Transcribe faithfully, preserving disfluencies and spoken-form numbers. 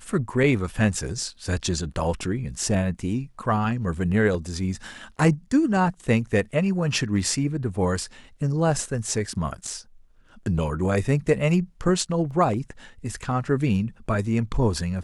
For grave offenses, such as adultery, insanity, crime, or venereal disease, I do not think that anyone should receive a divorce in less than six months. Nor do I think that any personal right is contravened by the imposing of